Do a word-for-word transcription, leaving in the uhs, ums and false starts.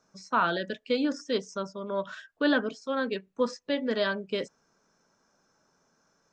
sale, perché io stessa sono quella persona che può spendere anche